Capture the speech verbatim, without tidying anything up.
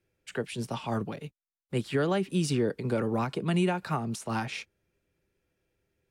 subscriptions the hard way. Make your life easier and go to rocketmoney.com slash